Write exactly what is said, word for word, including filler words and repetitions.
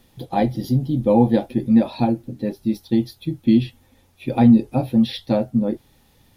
Heute sind die Bauwerke innerhalb des Distrikts typisch für eine Hafenstadt Neu.